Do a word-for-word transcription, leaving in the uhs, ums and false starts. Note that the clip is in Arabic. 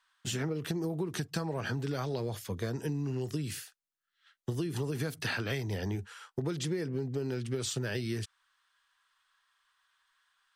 أقول لك التمرة الحمد لله الله وفق يعني إنه نظيف نظيف نظيف يفتح العين يعني. وبالجبيل من الجبال الصناعية